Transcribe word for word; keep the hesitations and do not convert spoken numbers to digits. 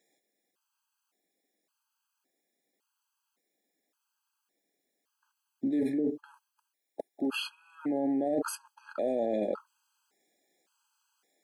Développer mon maths à